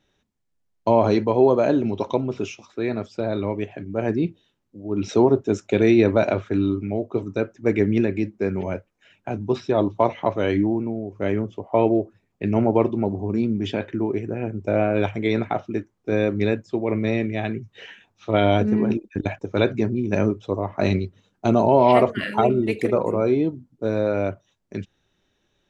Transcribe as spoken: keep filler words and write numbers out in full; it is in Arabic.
اه، هيبقى هو بقى اللي متقمص الشخصية نفسها اللي هو بيحبها دي. والصور التذكارية بقى في الموقف ده بتبقى جميلة جدا، وهتبصي على الفرحة في عيونه وفي عيون صحابه، ان هم برضو مبهورين بشكله. ايه ده، انت احنا جايين حفلة ميلاد سوبرمان يعني. فهتبقى امم. الاحتفالات جميلة قوي بصراحة يعني. انا اه حلو اعرف قوي محل كده الفكرة دي. قريب، آه،